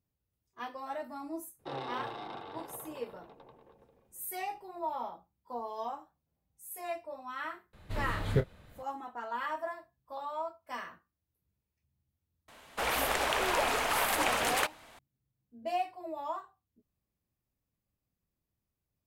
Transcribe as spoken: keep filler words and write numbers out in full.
Agora, vamos a cursiva. C com O, có. C com A, cá. Forma a palavra coca. B com O,